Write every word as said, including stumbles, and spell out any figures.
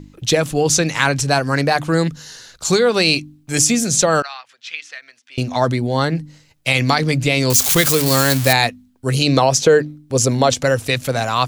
Jeff Wilson added to that running back room. Clearly, the season started off with Chase Edmonds being R B one, and Mike McDaniels quickly learned that Raheem Mostert was a much better fit for that